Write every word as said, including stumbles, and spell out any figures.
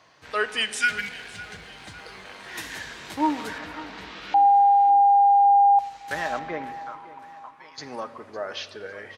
thirteen seven. Man, I'm getting, I'm getting amazing luck with Rush today.